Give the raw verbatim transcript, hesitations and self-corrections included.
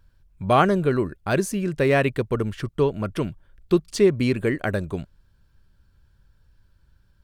பானங்களுள் அரிசியில் தயாரிக்கப்படும் ஷுட்டோ மற்றும் துத்சே பீர்கள் அடங்கும்.